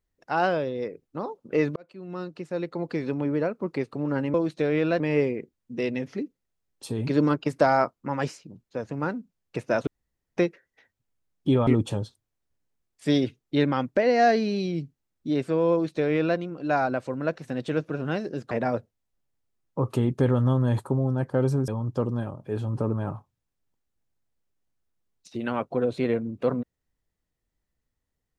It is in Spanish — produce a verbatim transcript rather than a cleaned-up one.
Ah, eh, ¿no? Es Baki un man que sale como que se hizo muy viral porque es como un anime. Usted ve el anime de, de Netflix, que Sí, es un man que está mamadísimo. O sea, es un man que está... su- y va a luchas. Sí, y el man pelea y, y eso, usted ve el anime, la, la forma en la que están hechos los personajes, es exagerado. Ok, pero no, no es como una cárcel de un torneo, es un torneo. Sí, no me acuerdo si era en un torneo.